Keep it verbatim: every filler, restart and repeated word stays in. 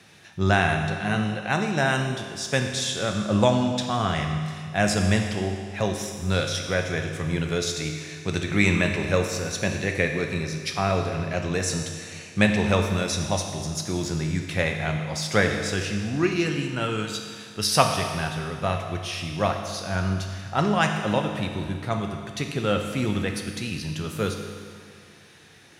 Land, and Ali Land spent um, a long time as a mental health nurse. She graduated from university with a degree in mental health, uh, spent a decade working as a child and adolescent mental health nurse in hospitals and schools in the U K and Australia. So she really knows the subject matter about which she writes. And unlike a lot of people who come with a particular field of expertise into a first